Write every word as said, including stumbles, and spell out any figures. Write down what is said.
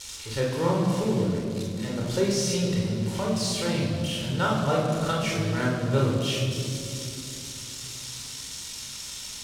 It had grown cooler, and the place seemed to him quite strange, and not like the country around the village.